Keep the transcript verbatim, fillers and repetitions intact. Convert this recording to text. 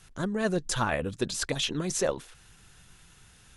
I'm rather tired of the discussion myself.